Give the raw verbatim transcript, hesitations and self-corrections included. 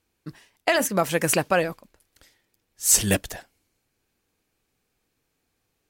Eller ska jag bara försöka släppa det, Jakob? Släpp det.